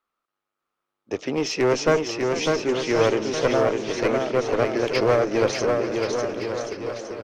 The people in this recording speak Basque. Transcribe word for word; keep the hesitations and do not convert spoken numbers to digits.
Definizio ezak instituzioaren izana eta egitura korapilatsua adierazten du.